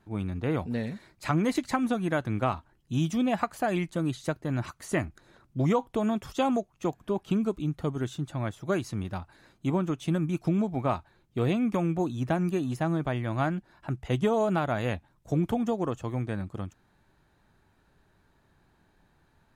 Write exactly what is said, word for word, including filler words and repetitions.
하고 있는데요. 네. 장례식 참석이라든가 이주내 학사 일정이 시작되는 학생, 무역 또는 투자 목적도 긴급 인터뷰를 신청할 수가 있습니다. 이번 조치는 미 국무부가 여행경보 이 단계 이상을 발령한 한 백여 나라에 공통적으로 적용되는 그런